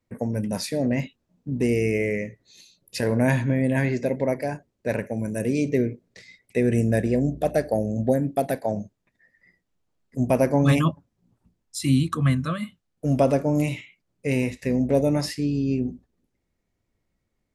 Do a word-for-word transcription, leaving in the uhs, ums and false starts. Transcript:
recomendaciones de si alguna vez me vienes a visitar por acá, te recomendaría y te, te brindaría un patacón, un buen patacón. Un patacón es, Bueno, sí, coméntame. un patacón es este, un plátano así